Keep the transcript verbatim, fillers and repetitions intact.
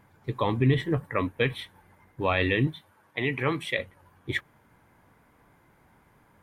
The combination of trumpets, violins and a drum set is called a "drum set".